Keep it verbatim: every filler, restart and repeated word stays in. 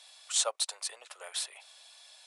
Substance inetleusi.